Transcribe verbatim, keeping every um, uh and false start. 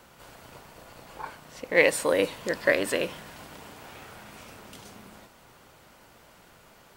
Seriously, you're crazy.